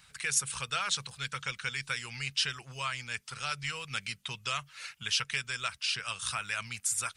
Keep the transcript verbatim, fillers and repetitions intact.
כסף חדש, התוכנית הכלכלית היומית של וויינט רדיו. נגיד תודה לשקד אלת שערכה, לעמית זק